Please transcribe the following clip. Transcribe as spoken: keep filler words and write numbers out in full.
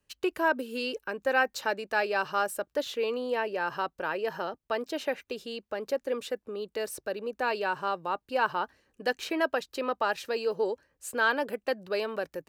शिटिकाभिः अन्तराच्छादितायाः सप्तश्रेणीयायाः प्रायः पञ्चषष्टिः पञ्चत्रिंशत् मीटर्स् परिमितायाः वाप्याः दक्षिणपश्चिमपार्श्वयोः स्नानघट्टद्वयं वर्तते।